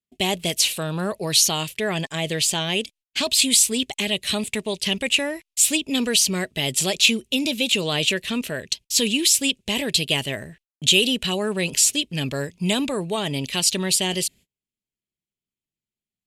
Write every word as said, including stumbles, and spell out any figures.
Bed that's firmer or softer on either side helps you sleep at a comfortable temperature. Sleep Number smart beds let you individualize your comfort, so you sleep better together. J D Power ranks Sleep Number number one in customer satisfaction.